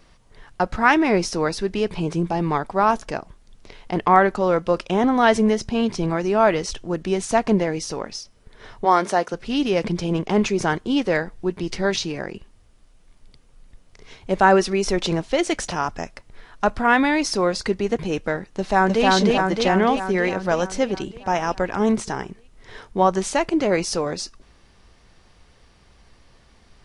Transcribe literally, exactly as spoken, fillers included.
A primary source would be a painting by Mark Rothko. An article or book analyzing this painting or the artist would be a secondary source, while an encyclopedia containing entries on either would be tertiary. If I was researching a physics topic, a primary source could be the paper The Foundation, the foundation of the General down, Theory down, of Relativity down, by Albert Einstein, while the secondary source